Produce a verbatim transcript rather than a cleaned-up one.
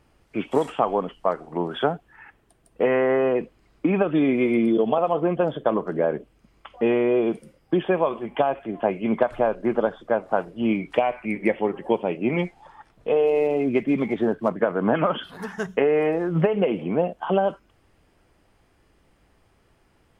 τους πρώτους αγώνες που παρακολούθησα, ε, είδα ότι η ομάδα μας δεν ήταν σε καλό φεγγάρι. Ε, πίστευα ότι κάτι θα γίνει, κάποια αντίδραση, κάτι θα βγει, κάτι διαφορετικό θα γίνει. Ε, γιατί είμαι και συναισθηματικά δεμένος. Ε, δεν έγινε, αλλά